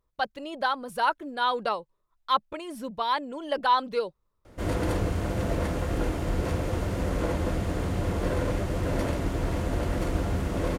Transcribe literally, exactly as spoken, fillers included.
ਪਤਨੀ ਦਾ ਮਜ਼ਾਕ ਨਾ ਉਡਾਓ। ਆਪਣੀ ਜ਼ੁਬਾਨ ਨੂੰ ਲਗਾਮ ਦਿਓ।